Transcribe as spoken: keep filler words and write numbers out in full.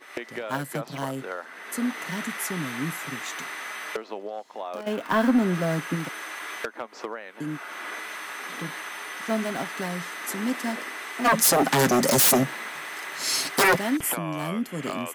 Haferbrei zum traditionellen Frühstück. Bei armen Leuten, sondern auch gleich zum Mittag und zum Abendessen. Im ganzen Land wurde in